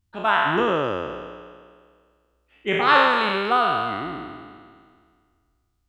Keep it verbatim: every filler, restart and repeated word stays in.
Các bạn love. If I really love you,